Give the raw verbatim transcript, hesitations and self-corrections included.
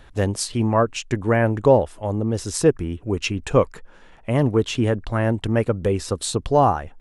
Thence he marched to Grand Gulf on the Mississippi, which he took, and which he had planned to make a base of supply.